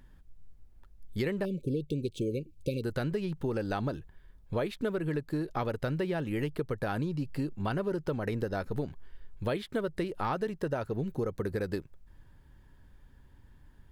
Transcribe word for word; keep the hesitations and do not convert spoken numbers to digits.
இரண்டாம் குலோத்துங்க சோழன் தனது தந்தையைப் போலல்லாமல் வைஷ்ணவர்களுக்கு அவர் தந்தையால் இழைக்கப்பட்ட அநீதிக்கு மனவருத்தம் அடைந்ததாகவும் வைஷ்ணவத்தை ஆதரித்ததாகவும் கூறப்படுகிறது.